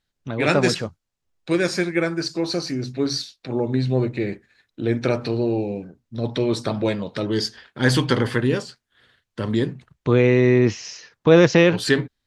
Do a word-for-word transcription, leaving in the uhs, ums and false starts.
Me gusta Grandes, mucho. puede hacer grandes cosas y después, por lo mismo de que le entra todo, no todo es tan bueno, tal vez. ¿A eso te referías también? Pues puede ¿O ser, siempre?